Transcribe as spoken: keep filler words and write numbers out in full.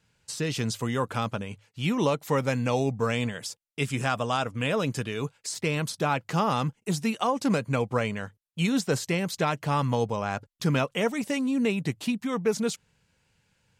Decisions for your company, you look for the no-brainers. If you have a lot of mailing to do, Stamps dot com is the ultimate no-brainer. Use the Stamps dot com mobile app to mail everything you need to keep your business